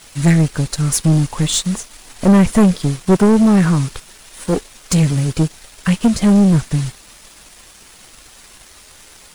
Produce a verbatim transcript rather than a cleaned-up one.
very good to ask me no questions, and I thank you with all my heart, for, dear lady, I can tell you nothing.